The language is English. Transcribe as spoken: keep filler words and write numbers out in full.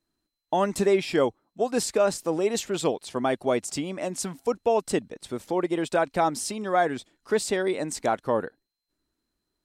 On today's show, we'll discuss the latest results for Mike White's team and some football tidbits with Florida Gators dot com senior writers Chris Harry and Scott Carter.